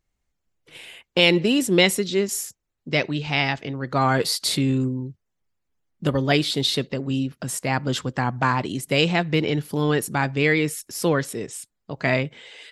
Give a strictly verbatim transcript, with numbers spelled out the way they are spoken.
And these messages that we have in regards to the relationship that we've established with our bodies, they have been influenced by various sources. Okay.